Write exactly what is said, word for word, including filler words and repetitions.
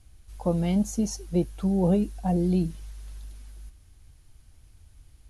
Komencis veturi al li.